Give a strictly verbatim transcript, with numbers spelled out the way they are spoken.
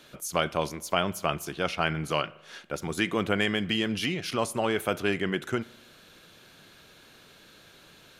zweitausendzweiundzwanzig erscheinen sollen. Das Musikunternehmen B M G schloss neue Verträge mit Künstlern